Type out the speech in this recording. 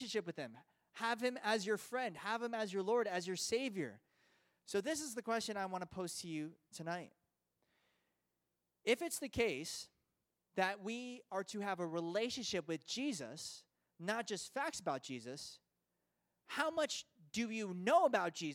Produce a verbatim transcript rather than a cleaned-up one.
relationship with him. Have him as your friend. Have him as your Lord, as your Savior. So this is the question I want to pose to you tonight. If it's the case that we are to have a relationship with Jesus, not just facts about Jesus, how much do you know about Jesus?